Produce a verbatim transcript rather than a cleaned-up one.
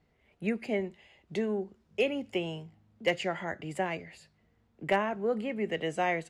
You can do anything that your heart desires. God will give you the desires